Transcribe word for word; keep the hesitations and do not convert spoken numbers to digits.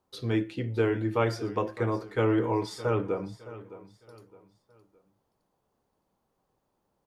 may keep their devices but cannot carry or sell them.